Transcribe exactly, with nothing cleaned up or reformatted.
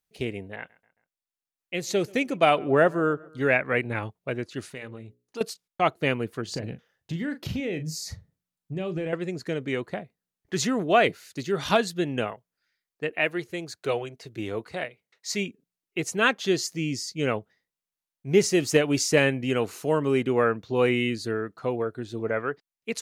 communicating that. And so think about wherever you're at right now, whether it's your family. Let's talk family for a second. Do your kids know that everything's going to be okay? Does your wife, does your husband know that everything's going to be okay? See, it's not just these, you know, missives that we send, you know, formally to our employees or coworkers or whatever. It's